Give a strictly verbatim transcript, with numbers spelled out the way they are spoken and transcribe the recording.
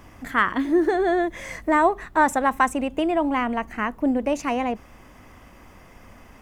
ค่ะ แล้วเอ่อสำหรับ facility ในโรงแรมล่ะคะคุณนุชได้ใช้อะไร